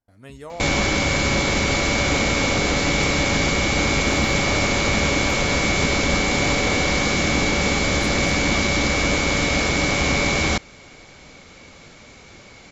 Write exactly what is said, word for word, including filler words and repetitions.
Men jag...